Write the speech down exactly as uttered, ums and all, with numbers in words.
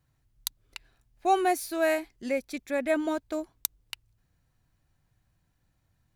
Ƒome sue le tsitre ɖe mɔto.